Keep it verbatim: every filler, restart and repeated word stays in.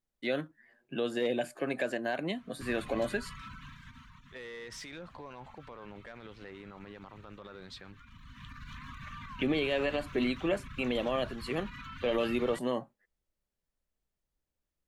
Los de las Crónicas de Narnia, no sé si los conoces. Eh, sí los conozco, pero nunca me los leí, no me llamaron tanto la atención. Yo me llegué a ver las películas y me llamaron la atención, pero los libros no.